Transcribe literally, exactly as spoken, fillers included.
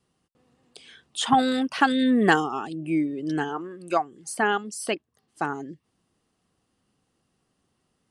蔥吞拿魚腩茸三色飯